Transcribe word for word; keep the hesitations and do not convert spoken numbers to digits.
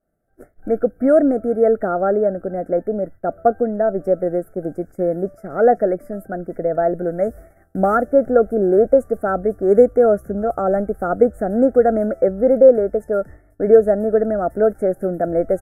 మీకు pure material కావాలి అనుకున్నట్లయితే మీరు తప్పకుండా విజయ్ బ్రదర్స్కి విజిట్ చేయండి. చాలా కలెక్షన్స్ మనకి ఇక్కడ అవైలబుల్ ఉన్నాయి. మార్కెట్లోకి లేటెస్ట్ ఫ్యాబ్రిక్ ఏదైతే వస్తుందో అలాంటి ఫ్యాబ్రిక్స్ అన్నీ కూడా మేము ఎవ్రీడే లేటెస్ట్ వీడియోస్ అన్నీ కూడా మేము అప్లోడ్ చేస్తూ ఉంటాం. లేటెస్ట్